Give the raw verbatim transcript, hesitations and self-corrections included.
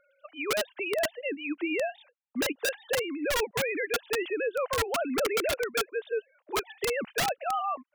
U S P S and U P S make the same no-brainer decision as over one million other businesses with Stamps dot com.